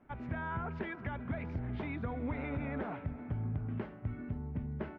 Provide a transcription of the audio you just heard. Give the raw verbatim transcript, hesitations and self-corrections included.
Style, she's got grace, she's a winner.